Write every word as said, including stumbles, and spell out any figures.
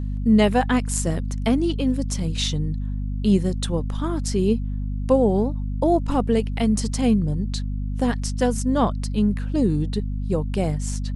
Never accept any invitation, either to a party, ball, or public entertainment that does not include your guest.